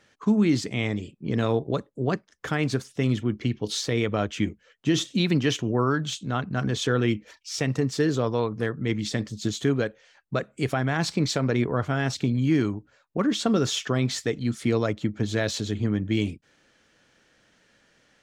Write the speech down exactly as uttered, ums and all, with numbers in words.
who is Annie? You know, what what kinds of things would people say about you? Just even just words, not not necessarily sentences, although there may be sentences too. But but if I'm asking somebody, or if I'm asking you, what are some of the strengths that you feel like you possess as a human being?